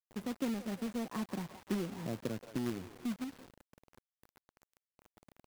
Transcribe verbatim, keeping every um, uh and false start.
Esa que nos hace ser atractiva. Atractiva. Uh-huh.